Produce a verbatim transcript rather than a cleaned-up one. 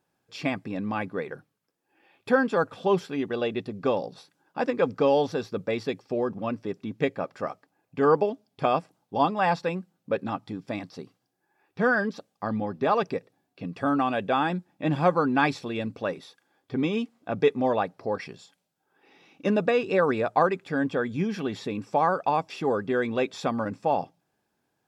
champion migrator. Terns are closely related to gulls. I think of gulls as the basic Ford one fifty pickup truck. Durable, tough, long-lasting, but not too fancy. Terns are more delicate, can turn on a dime, and hover nicely in place. To me, a bit more like Porsches. In the Bay Area, Arctic terns are usually seen far offshore during late summer and fall.